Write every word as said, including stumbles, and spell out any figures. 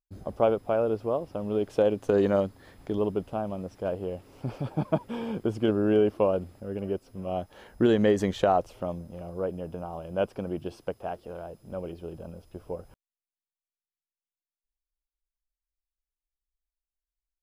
a private pilot as well, so I'm really excited to, you know, get a little bit of time on this guy here. This is going to be really fun. We're going to get some uh, really amazing shots from, you know, right near Denali, and that's going to be just spectacular. I, nobody's really done this before.